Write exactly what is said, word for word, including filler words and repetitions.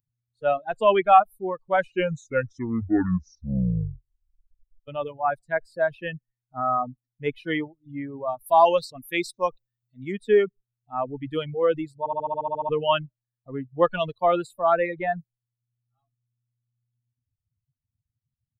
So that's all we got for questions. Thanks, everybody. Another live text session. Um, make sure you, you uh, follow us on Facebook and YouTube. Uh, we'll be doing more of these. Other one. Are we working on the car this Friday again?